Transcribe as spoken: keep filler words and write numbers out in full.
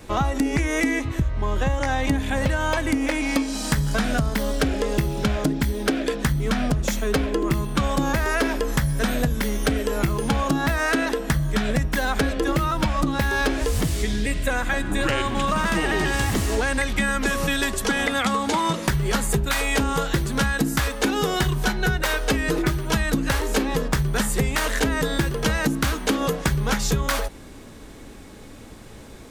علي ما غيره يحلالي خلانا طير لكن يمش حلو عطره الا اللي كل عمره كل تحت امره كل تحت امره وين القى مثلك بالعمر يا ستري يا اجمل ستور فنانه بالحب والغزل بس هي خلت بس تطور محشور